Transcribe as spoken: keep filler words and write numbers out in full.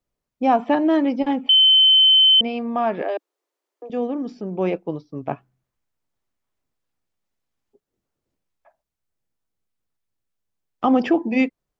Ya senden rica etsem neyim var? Ee, Yardımcı olur musun boya konusunda? Ama çok büyük.